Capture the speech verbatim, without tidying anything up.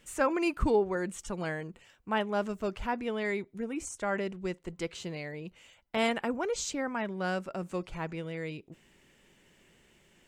So many cool words to learn. My love of vocabulary really started with the dictionary, and I want to share my love of vocabulary.